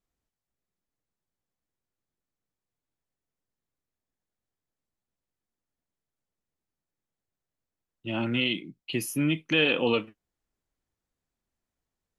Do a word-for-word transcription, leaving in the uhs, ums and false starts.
Yani kesinlikle olabilir.